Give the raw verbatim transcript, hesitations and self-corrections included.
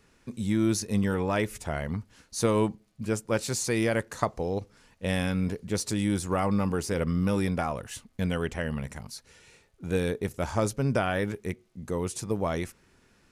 use in your lifetime. So just let's just say you had a couple, and just to use round numbers, they had a million dollars in their retirement accounts. The if the husband died, it goes to the wife.